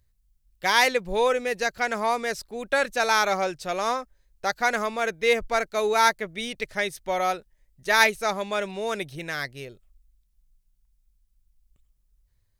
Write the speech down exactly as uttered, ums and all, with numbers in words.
काल्हि भोरमे जखन हम स्कूटर चला रहल छलहुँ तखन हमर देह पर कौआक बीट खसि पड़ल जाहिसँ हमर मोन घिना गेल।